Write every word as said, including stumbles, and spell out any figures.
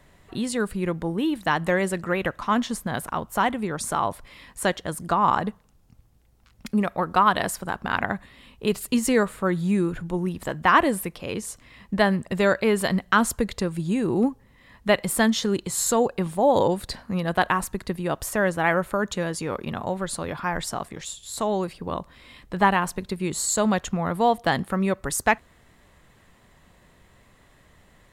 easier for you to believe that there is a greater consciousness outside of yourself, such as God, you know, or goddess for that matter. It's easier for you to believe that that is the case than there is an aspect of you that essentially is so evolved, you know, that aspect of you upstairs that I refer to as your, you know, oversoul, your higher self, your soul, if you will, that that aspect of you is so much more evolved than from your perspective.